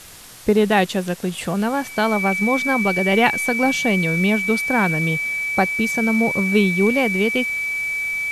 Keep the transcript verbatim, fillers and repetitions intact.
Передача заключенного стала возможна благодаря соглашению между странами, подписанному в июле две тысячи